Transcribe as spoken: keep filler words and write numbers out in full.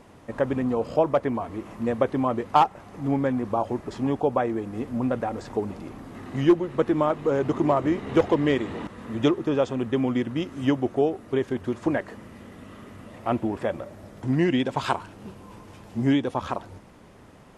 cabinet ñëw xool bâtiment bi ne bâtiment bi ah ni mu mel ni baaxul suñu ko bàyyiwee nii mën na daanu si kaw nit yi ñu yóbbu bâtiment document bi jox ko mairie ñu jël autorisation de démolir bi yóbbu ko préfecture fu nekk antuwul fenn mur yi dafa xar mur yi dafa xar